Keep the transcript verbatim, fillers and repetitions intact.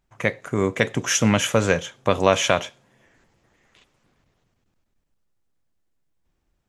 O que é que, o que é que tu costumas fazer para relaxar?